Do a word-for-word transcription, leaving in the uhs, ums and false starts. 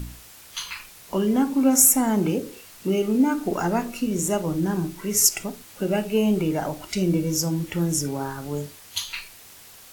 Olunaku lwa Sande lwe lunaku abakkiriza bonna mu Kristo kwe bagendera okutendereza omutonzi waabwe.